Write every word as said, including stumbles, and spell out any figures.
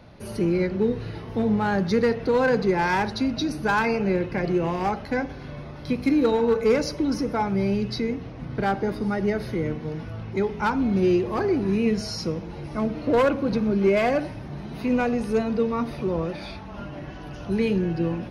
Cego, uma diretora de arte e designer carioca que criou exclusivamente para a Perfumaria Fervo. Eu amei, olha isso, é um corpo de mulher finalizando uma flor, lindo.